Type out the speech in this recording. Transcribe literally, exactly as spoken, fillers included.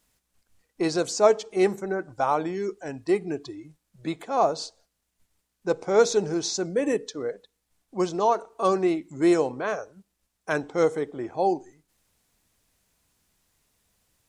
is of such infinite value and dignity because the person who submitted to it was not only real man and perfectly holy,